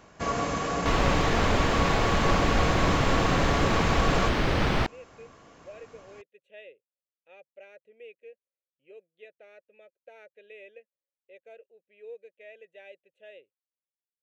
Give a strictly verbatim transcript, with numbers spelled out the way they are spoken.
वर्ग होइत छै आ प्राथमिक योग्यतात्मकताक लेल एकर उपयोग कयल जाइत छै।